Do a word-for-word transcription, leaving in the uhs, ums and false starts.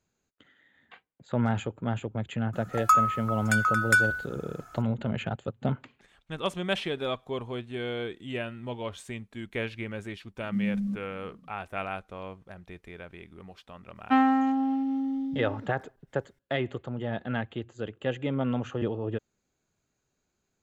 Szóval mások, mások megcsinálták helyettem, és én valamennyit abból azért tanultam és átvettem. Mert azt még meséld el akkor, hogy uh, ilyen magas szintű cashgame-ezés után miért uh, álltál át a em té té-re végül, mostanra már. Ja, tehát, tehát eljutottam ugye en el kétezrig cashgame-ben, na most, hogy, hogy